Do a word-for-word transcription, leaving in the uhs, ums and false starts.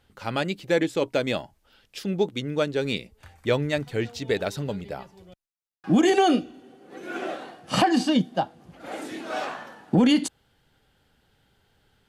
가만히 기다릴 수 없다며 충북 민관정이 역량 결집에 나선 겁니다. 우리는 할 수 있다. 우리